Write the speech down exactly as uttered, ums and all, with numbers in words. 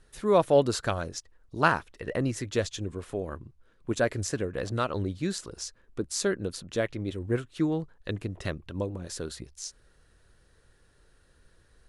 threw off all disguise, laughed at any suggestion of reform, which I considered as not only useless, but certain of subjecting me to ridicule and contempt among my associates.